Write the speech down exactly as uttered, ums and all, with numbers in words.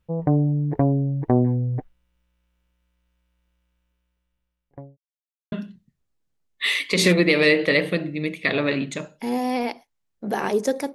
Cioè, cerco di avere il telefono e di dimenticare la valigia. Eh, vai, tocca a